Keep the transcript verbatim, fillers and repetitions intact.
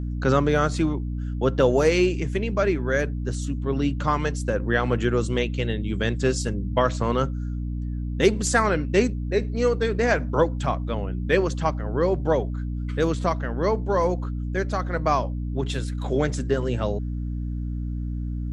Because I'm be honest with you, with the way, if anybody read the Super League comments that Real Madrid was making and Juventus and Barcelona, they sounded they they you know they, they had broke talk going. They was talking real broke. They was talking real broke. They're talking about, which is coincidentally hilarious.